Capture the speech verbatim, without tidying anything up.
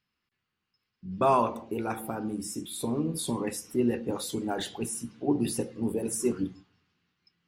Bart et la famille Simpson sont restés les personnages principaux de cette nouvelle série.